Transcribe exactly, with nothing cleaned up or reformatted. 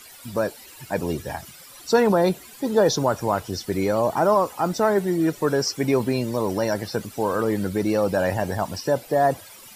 but I believe that. So anyway, thank you guys so much for watching this video. I don't, I'm sorry for, for this video being a little late. Like I said before earlier in the video that I had to help my stepdad.